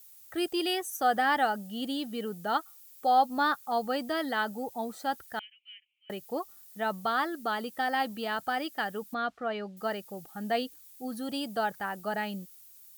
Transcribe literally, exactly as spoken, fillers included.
कृतिले सदा र गिरीविरुद्ध पबमा अवैध लागुऔषध कारोबार गरेको र बालबालिकालाई व्यापारीका रूपमा प्रयोग गरेको भन्दै उजुरी दर्ता गराइन्।